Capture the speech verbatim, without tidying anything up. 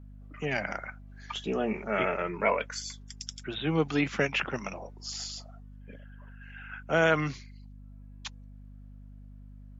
Yeah. Stealing um, relics. Presumably French criminals. Um.